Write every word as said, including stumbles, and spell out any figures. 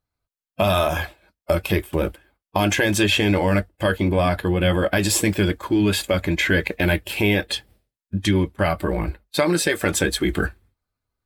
uh, a kickflip on transition or on a parking block or whatever. I just think they're the coolest fucking trick, and I can't do a proper one. So I'm going to say frontside sweeper.